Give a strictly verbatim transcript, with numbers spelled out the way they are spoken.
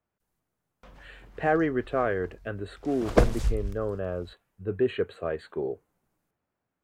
Parry retired and the school then became known as the Bishops High School.